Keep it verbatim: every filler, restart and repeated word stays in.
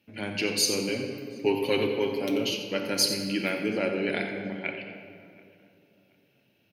پنجاه ساله، پرکار و پرتلاش و تصمیم گیرنده برای اهل محل.